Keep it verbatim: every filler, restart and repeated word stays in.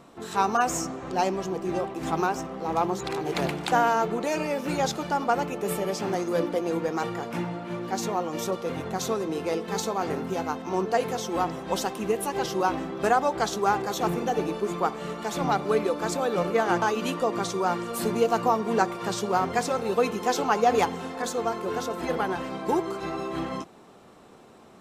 Jamás la hemos metido y jamás la vamos a meter. Ta gure herri askotan badakite zer esan nahi duen P N V markak. Caso Alonsotegi, caso de Miguel, caso Valenciaga, Montai kasua, Osakidetza kasua, Bravo kasua, caso Hacienda de Gipuzkoa, caso Marguello, caso Elorriaga, Iriko kasua, Zubietako Angulak kasua, caso Rigoiti, caso Mallaria, caso Bakio, caso Zierbana, guk